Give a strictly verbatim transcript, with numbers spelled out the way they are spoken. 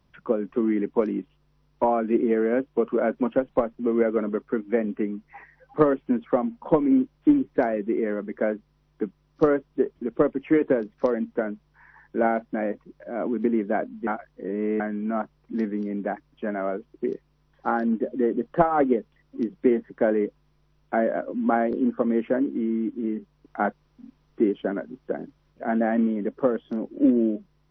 difficult to really police all the areas, but as much as possible, we are going to be preventing persons from coming inside the area, because the, pers the, the perpetrators, for instance, last night, uh, we believe that they are not living in that general space. And the, the target is basically, I, uh, my information is, is at station at this time. And I mean the person who